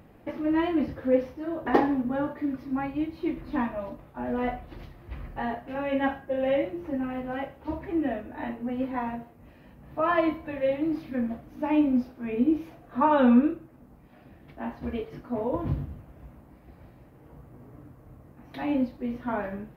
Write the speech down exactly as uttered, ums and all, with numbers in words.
My name is Crystal and welcome to my YouTube channel. I like uh, blowing up balloons and I like popping them, and we have five balloons from Sainsbury's Home, that's what it's called, Sainsbury's Home.